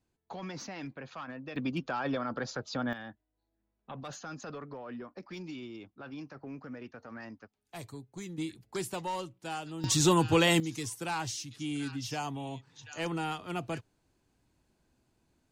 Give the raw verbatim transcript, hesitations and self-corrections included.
come sempre fa nel Derby d'Italia, una prestazione abbastanza d'orgoglio, e quindi l'ha vinta comunque meritatamente. Ecco, quindi questa volta non ci sono polemiche, strascichi, diciamo, è una, è una partita